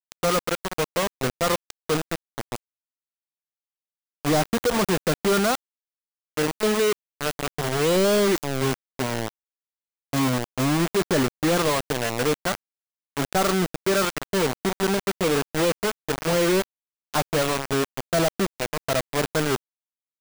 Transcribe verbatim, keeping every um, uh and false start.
solo aprieta un botón, el carro y así como se estaciona, en vez de retroceder y irse hacia la izquierda o hacia la derecha, el carro ni siquiera retrocede, simplemente sobre su eje se mueve hacia donde está la pista, ¿no? Para poder salir.